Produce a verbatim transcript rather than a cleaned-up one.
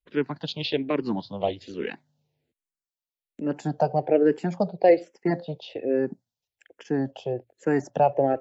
który faktycznie się bardzo mocno laicizuje. Znaczy tak naprawdę ciężko tutaj stwierdzić, czy, czy co jest prawdą, a